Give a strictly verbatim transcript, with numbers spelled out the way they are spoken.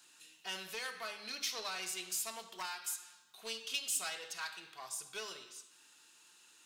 and thereby neutralizing some of black's queen-king side attacking possibilities.